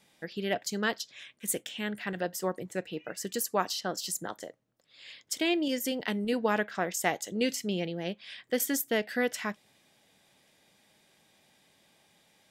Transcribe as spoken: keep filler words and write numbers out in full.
or heat it up too much because it can kind of absorb into the paper. So just watch till it's just melted. Today I'm using a new watercolor set, new to me anyway. This is the Kuretake